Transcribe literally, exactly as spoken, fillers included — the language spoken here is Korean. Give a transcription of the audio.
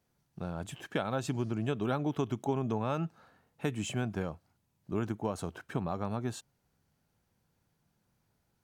네, 아직 투표 안 하신 분들은요. 노래 한 곡 더 듣고 오는 동안 해주시면 돼요. 노래 듣고 와서 투표 마감하겠습니다.